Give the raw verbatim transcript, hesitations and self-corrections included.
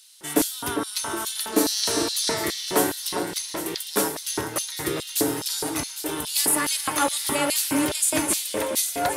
Biasanya kalau cewek duitnya sense.